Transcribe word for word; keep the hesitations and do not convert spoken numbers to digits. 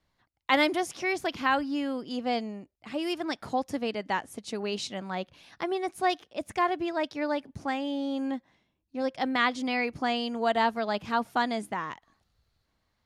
And I'm just curious, like, how you even, how you even, like, cultivated that situation. And, like, I mean, it's, like, it's got to be, like, you're, like, playing, you're, like, imaginary playing whatever. Like, how fun is that?